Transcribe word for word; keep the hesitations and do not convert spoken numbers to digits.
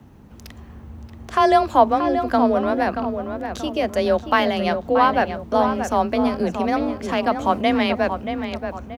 ถ้าเรื่องพอว่ามึงกังวลว่าแบบขี้เกียจจะยกไปอะไรเงี้ยกูว่าแบบลองซ้อมเป็นอย่างอื่นที่ไม่ต้องใช้กับพร็อพได้ไหมแบบ